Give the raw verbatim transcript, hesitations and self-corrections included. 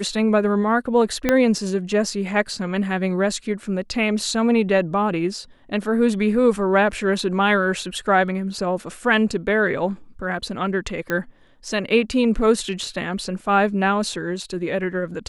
interesting by the remarkable experiences of Jesse Hexam in having rescued from the Thames so many dead bodies, and for whose behoof a rapturous admirer subscribing himself a friend to burial, perhaps an undertaker, sent eighteen postage stamps and five Nausers to the editor of the